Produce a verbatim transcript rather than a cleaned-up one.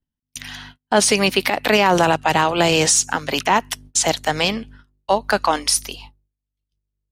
El significat real de la paraula és "en veritat", "certament" o "que consti".